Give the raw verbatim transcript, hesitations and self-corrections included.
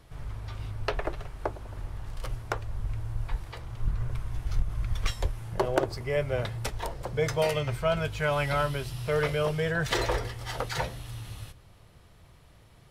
Now once again, the big bolt in the front of the trailing arm is thirty millimeter.